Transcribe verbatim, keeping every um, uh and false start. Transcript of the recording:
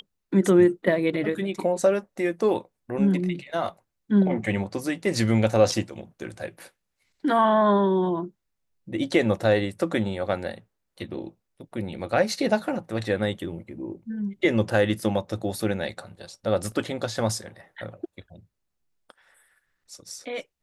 認めてあげれる逆にっていう。コンサルっていうと、論理的な根拠に基づいて自分が正しいと思ってるタイプ。ああ。で、意見の対立、特にわかんないけど、特に、まあ、外資系だからってわけじゃないけどもけど、うん、意見の対立を全く恐れない感じです。だからずっと喧嘩してますよね。だから基本。そうそう。え、